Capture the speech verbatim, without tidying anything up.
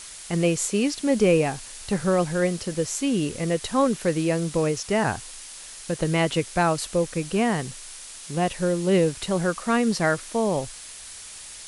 and they seized Medea to hurl her into the sea and atone for the young boy's death. But the magic bough spoke again. "Let her live till her crimes are full."